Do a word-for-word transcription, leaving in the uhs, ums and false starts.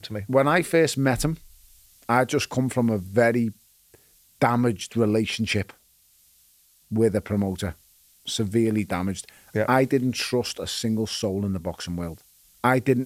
to me. When I first met him, I just come from a very damaged relationship with a promoter, severely damaged. Yeah. I didn't trust a single soul in the boxing world. I didn't